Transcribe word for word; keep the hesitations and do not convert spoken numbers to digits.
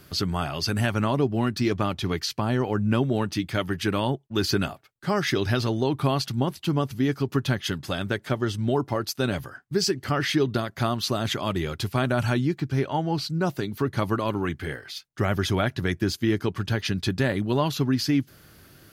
miles and have an auto warranty about to expire or no warranty coverage at all? Listen up. CarShield has a low-cost month-to-month vehicle protection plan that covers more parts than ever. Visit carshield.com slash audio to find out how you could pay almost nothing for covered auto repairs. Drivers who activate this vehicle protection today will also receive